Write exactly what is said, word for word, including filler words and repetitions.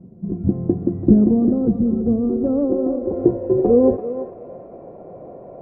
শ্যামল সুন্দর